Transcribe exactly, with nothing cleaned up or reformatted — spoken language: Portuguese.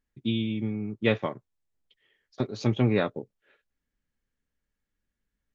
e, e iPhone. Sa- Samsung e Apple.